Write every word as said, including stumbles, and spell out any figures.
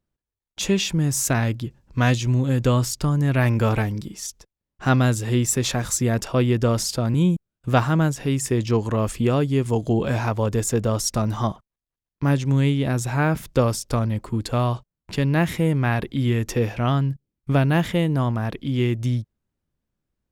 چشم سگ مجموعه داستان رنگارنگی است، هم از حیث شخصیت‌های داستانی و هم از حیث جغرافیای وقوع حوادث داستان‌ها. مجموعه‌ای از هفت داستان کوتاه که نخ مرئی تهران و نخ نامرئی دی